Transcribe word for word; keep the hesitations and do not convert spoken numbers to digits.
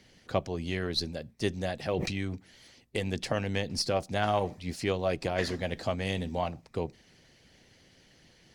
couple of years, and that didn't that help you in the tournament and stuff? Now, do you feel like guys are going to come in and want to go